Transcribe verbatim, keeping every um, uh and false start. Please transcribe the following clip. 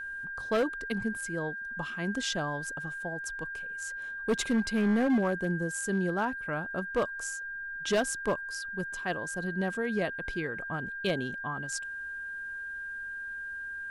cloaked and concealed behind the shelves of a false bookcase, which contained no more than the simulacra of books, just books with titles that had never yet appeared on any honest